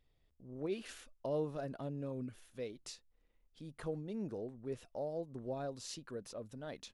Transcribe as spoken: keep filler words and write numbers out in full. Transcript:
Waif of an unknown fate, he commingled with all the wild secrets of the night.